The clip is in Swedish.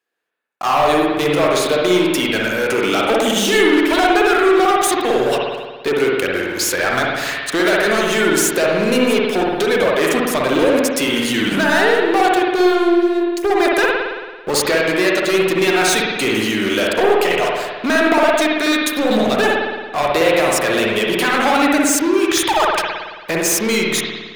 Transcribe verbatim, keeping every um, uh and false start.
Ja, jo, det är bra så där biltiden rullar. Och julkalendern rullar också på. Det brukar du säga, men ska vi verkligen ha julstämning i podden idag? Det är fortfarande långt till jul. Nej, bara typ uh, två meter. Oskar, du vet att jag inte menar cykelhjulet. Okej okay då, men bara typ uh, två månader. Ja, det är ganska länge. Vi kan ha en liten smygstart. En smygstart.